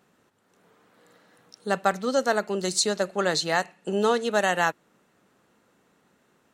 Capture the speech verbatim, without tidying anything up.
La perduda de la condició de col·legiat no alliberarà